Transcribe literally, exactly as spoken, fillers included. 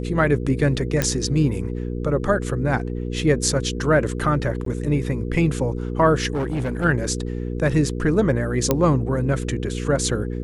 She might have begun to guess his meaning, but apart from that, she had such dread of contact with anything painful, harsh, or even earnest, that his preliminaries alone were enough to distress her.